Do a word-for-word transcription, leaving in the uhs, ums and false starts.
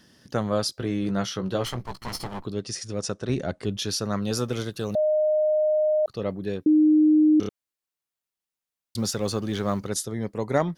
Vítam vás pri našom ďalšom podcaste v roku dvetisícdvadsaťtri a keďže sa nám nezadržateľne ktorá bude sme sa rozhodli, že vám predstavíme program.